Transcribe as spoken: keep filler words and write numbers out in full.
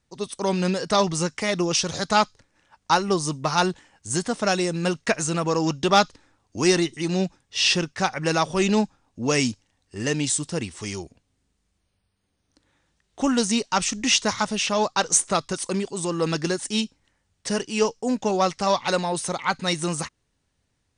ቁጥጥሮም ንምእታው ብዘካየደው ሽርሕታት አሎ ዝበሃል ዝተፈላልየ መልክዕ ዝነበረው ውድባት ወይ ሪዒሙ ሽርካ ዕብለላ ኮይኑ ወይ ለሚሱ ተሪፉዩ ኩሉ ዚ ኣብ ሽዱሽተ ሓፈሻው አርእስታት ተጸሚቁ ዘሎ መግለጺ ተርእዮ እንኮ ዋልታው ዓለማው ስርዓት ናይ ዘንዛሕ